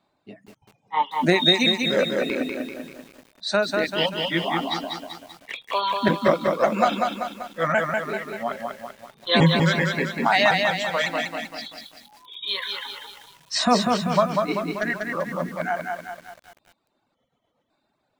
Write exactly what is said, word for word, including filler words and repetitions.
Yeah. They, they, they, they, they, sir, they don't give answers. So,